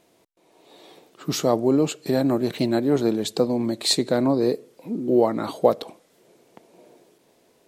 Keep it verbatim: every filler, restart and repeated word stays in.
Sus abuelos eran originarios del estado mexicano de Guanajuato.